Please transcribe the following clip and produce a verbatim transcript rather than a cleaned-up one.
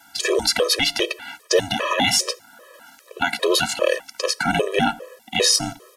ist für uns ganz wichtig, denn die heißt laktosefrei. Das können wir essen